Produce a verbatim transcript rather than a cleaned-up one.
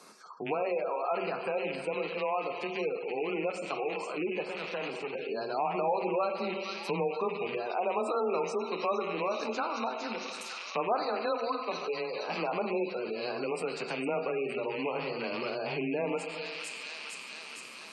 وارجع تاني للزمن كده واقعد افتكر واقول لنفسي طب ليه انت فاكر تعمل كده؟ يعني اه احنا هو دلوقتي في موقفهم، يعني انا مثلا لو شفت طالب دلوقتي مش هعمل معاه كده، فبرجع كده بقول طب احنا عملنا ايه؟ طيب يعني احنا مثلا شتمناه، طيب ضربناه، يعني هناه مثلا،